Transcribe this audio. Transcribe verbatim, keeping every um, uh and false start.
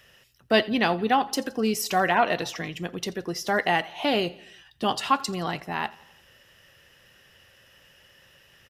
But, you know, we don't typically start out at estrangement. We typically start at, hey, don't talk to me like that.